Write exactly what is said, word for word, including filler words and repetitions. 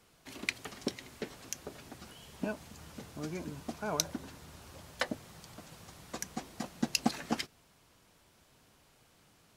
Yep, we're getting power.